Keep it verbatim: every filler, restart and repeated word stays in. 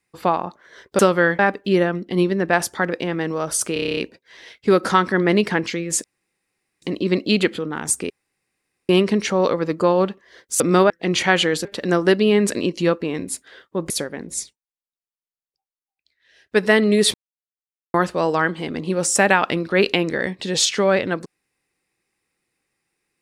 fall, but Silver, Moab, Edom, and even the best part of Ammon will escape. He will conquer many countries, and even Egypt will not escape. Gain control over the gold, Moab, and treasures, and the Libyans and Ethiopians will be servants. But then news from the north will alarm him, and he will set out in great anger to destroy and obliterate